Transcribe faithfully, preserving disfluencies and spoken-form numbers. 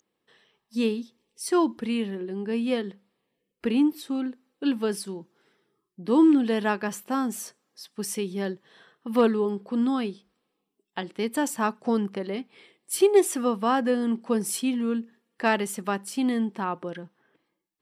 Ei se opriră lângă el. Prințul îl văzu. Domnule Ragastans, spuse el, vă luăm cu noi. Alteța sa, contele, ține să vă vadă în consiliul care se va ține în tabără.